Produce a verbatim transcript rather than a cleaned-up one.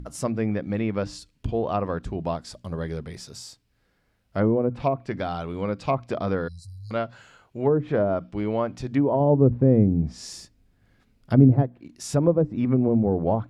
That's something that many of us pull out of our toolbox on a regular basis. Right, we want to talk to God. We want to talk to others. We want to worship. We want to do all the things. I mean, heck, some of us, even when we're walking,